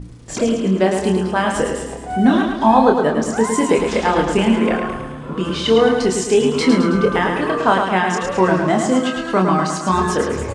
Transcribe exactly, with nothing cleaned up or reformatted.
State investing classes, not all of them specific to Alexandria. Be sure to stay tuned after the podcast for a message from our sponsors.